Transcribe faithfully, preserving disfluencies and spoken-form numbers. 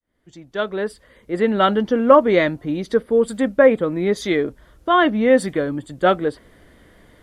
Douglas is in London to lobby M Ps to force a debate on the issue. Five years ago, Mr Douglas